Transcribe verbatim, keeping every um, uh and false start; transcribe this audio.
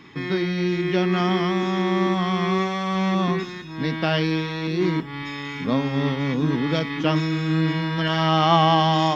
Tuy जना nitai gaurachandra